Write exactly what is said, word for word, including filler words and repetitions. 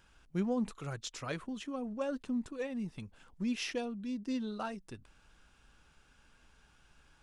We won't grudge trifles. You are welcome to anything. We shall be delighted.